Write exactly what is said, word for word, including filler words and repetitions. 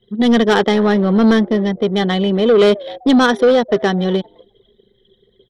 နိုင်ငံတကာအတိုင်းအဝိုင်းကိုမမှန်ကန်ကန်တင်ပြနိုင်လိမ့်မယ်လို့လည်းမြန်မာအစိုးရဘက်ကမျှော်လင့်